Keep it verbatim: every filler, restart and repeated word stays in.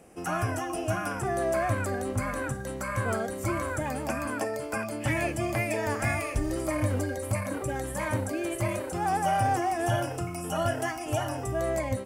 orang yang kau cinta. Harusnya aku berkasih diriku, orang yang